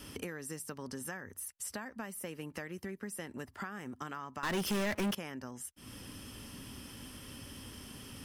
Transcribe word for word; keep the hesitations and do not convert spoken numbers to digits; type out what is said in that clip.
Irresistible desserts. Start by saving thirty-three percent with Prime on all body care and candles.